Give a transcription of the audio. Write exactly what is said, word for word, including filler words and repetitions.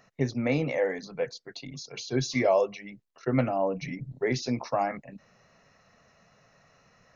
His main areas of expertise are sociology, criminology, race and crime, and